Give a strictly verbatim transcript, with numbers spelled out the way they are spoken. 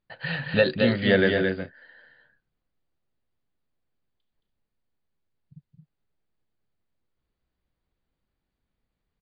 Del infiel ese.